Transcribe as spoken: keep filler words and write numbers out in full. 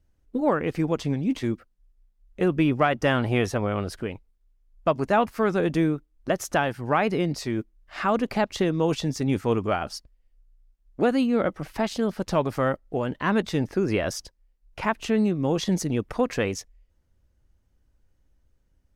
Or if you're watching on YouTube, it'll be right down here somewhere on the screen. But without further ado, let's dive right into how to capture emotions in your photographs. Whether you're a professional photographer or an amateur enthusiast, capturing emotions in your portraits